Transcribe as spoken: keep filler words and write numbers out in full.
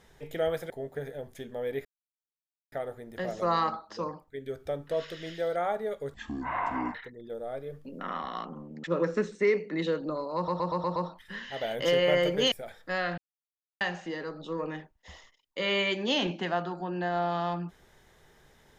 chilometri comunque è un film americano, quindi esatto. Quindi ottantotto miglia orarie o cento miglia orarie? No, questo è semplice, no. Vabbè, è cinquanta eh, eh sì, hai ragione. E niente, vado con uh,